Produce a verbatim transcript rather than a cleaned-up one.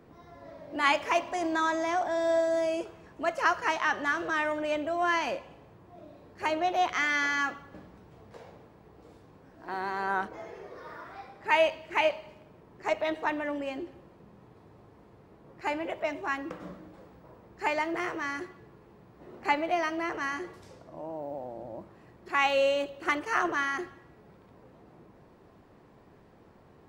ไหนใครตื่นนอนแล้วเอ่ยเมื่อเช้าใครอาบน้ำมาโรงเรียนด้วยใครไม่ได้อาบอ่าใครใครใครแปรงฟันมาโรงเรียนใครไม่ได้แปรงฟันใครล้างหน้ามาใครไม่ได้ล้างหน้ามาโอ้ใครทานข้าวมา